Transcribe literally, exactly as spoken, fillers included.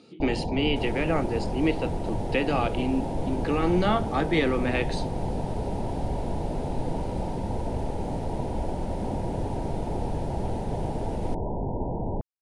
Mitmes meediaväljaandes nimetatud teda Ingranna abielumeheks.